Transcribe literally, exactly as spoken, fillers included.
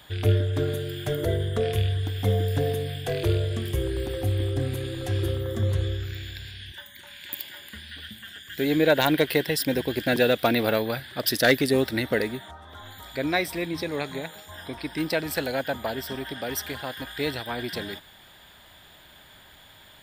तो ये मेरा धान का खेत है, इसमें देखो कितना ज़्यादा पानी भरा हुआ है। अब सिंचाई की ज़रूरत नहीं पड़ेगी। गन्ना इसलिए नीचे लुढ़क गया क्योंकि तीन चार दिन से लगातार बारिश हो रही थी। बारिश के साथ में तेज़ हवाएं भी चल रही थी।